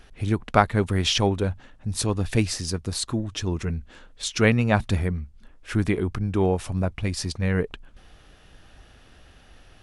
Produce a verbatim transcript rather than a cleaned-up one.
He looked back over his shoulder and saw the faces of the school children straining after him through the open door from their places near it.